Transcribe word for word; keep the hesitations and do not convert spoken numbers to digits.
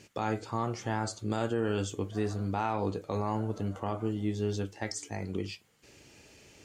By contrast, murderers were disemboweled along with improper users of text language.